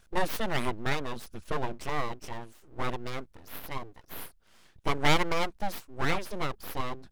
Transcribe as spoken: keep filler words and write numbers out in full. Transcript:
No sooner had Minos, the fellow judge of Rhadamanthus, said this, than Rhadamanthus, rising up, said,